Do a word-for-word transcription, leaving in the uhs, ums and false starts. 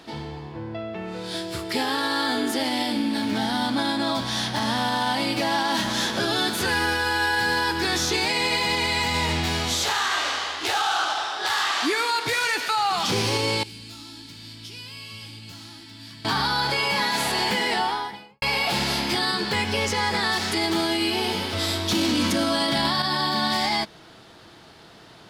不完全なままの愛が美しい Shine your light You are beautiful アディアせるように完璧じゃなくてもいい君と笑